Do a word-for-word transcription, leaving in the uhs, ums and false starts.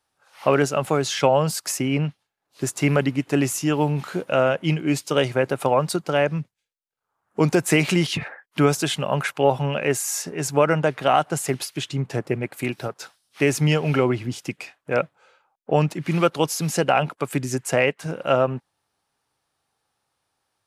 habe ich das einfach als Chance gesehen, das Thema Digitalisierung äh, in Österreich weiter voranzutreiben. Und tatsächlich, du hast es schon angesprochen, es, es war dann der Grad der Selbstbestimmtheit, der mir gefehlt hat. Der ist mir unglaublich wichtig. Ja. Und ich bin aber trotzdem sehr dankbar für diese Zeit. Ähm,